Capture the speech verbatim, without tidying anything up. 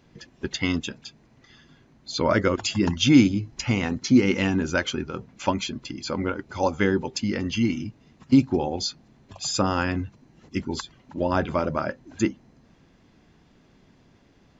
the tangent. So I go T N G, tan, T A N is actually the function T. So I'm going to call a variable T N G equals sine equals y divided by z.